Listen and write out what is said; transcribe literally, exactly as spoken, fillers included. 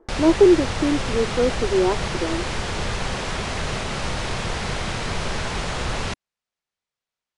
Nothing would seem to refer to the accident.